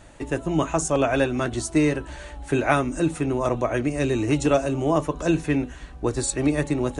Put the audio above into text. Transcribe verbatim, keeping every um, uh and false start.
ثم حصل على الماجستير في العام ألف وأربعمائة للهجرة الموافق ألف وتسعمائة